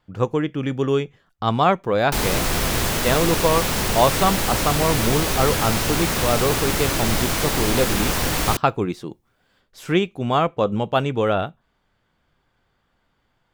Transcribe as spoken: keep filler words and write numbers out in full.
শুদ্ধ কৰি তুলিবলৈ আমাৰ প্ৰয়াসে তেওঁলোকৰ অছাম আছামৰ মূল আৰু আঞ্চলিক সোৱাদৰ সৈতে সংযুক্ত কৰিলে বুলি আশা কৰিছোঁ। শ্ৰী কুমাৰ পদ্মপাণি বৰা